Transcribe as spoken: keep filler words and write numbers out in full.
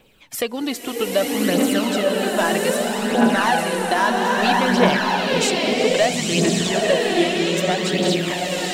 Segundo o estudo da Fundação Getúlio Vargas, com base em dados do I B G E, Instituto Brasileiro de Geografia e Estatística,